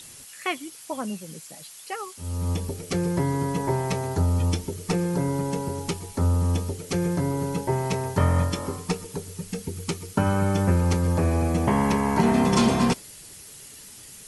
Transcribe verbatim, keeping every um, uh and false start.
très vite pour un nouveau message. Ciao!